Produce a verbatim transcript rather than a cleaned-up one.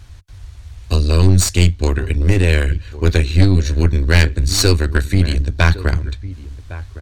A lone skateboarder in midair with a huge wooden ramp and silver graffiti in the background.